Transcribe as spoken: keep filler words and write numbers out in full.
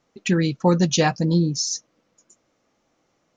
victory for the Japanese.